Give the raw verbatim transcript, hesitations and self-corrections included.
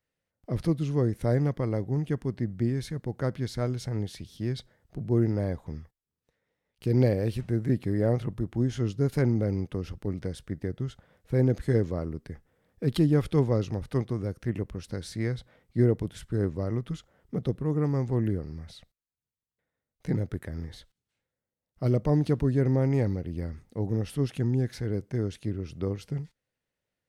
Αυτό τους βοηθάει να απαλλαγούν και από την πίεση από κάποιες άλλες ανησυχίες που μπορεί να έχουν. Και ναι, έχετε δίκιο, οι άνθρωποι που ίσως δεν θα μένουν τόσο πολύ τα σπίτια τους θα είναι πιο ευάλωτοι. Ε, και γι' αυτό βάζουμε αυτόν το δακτύλιο προστασίας γύρω από τους πιο ευάλωτους με το πρόγραμμα εμβολίων μας. Τι να πει κανείς. Αλλά πάμε και από Γερμανία μεριά. Ο γνωστός και μη εξαιρεταίος κύριος Ντόρστεν